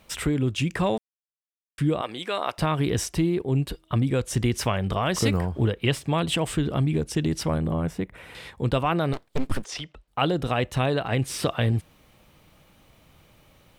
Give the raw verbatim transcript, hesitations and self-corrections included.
Trilogy kaufen für Amiga, Atari S T und Amiga C D zweiunddreißig genau. oder erstmalig auch für Amiga C D zweiunddreißig. Und da waren dann im Prinzip alle drei Teile eins zu eins